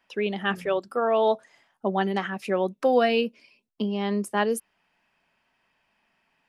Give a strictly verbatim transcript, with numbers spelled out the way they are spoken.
three and a half year old girl, a one and a half year old boy. And that is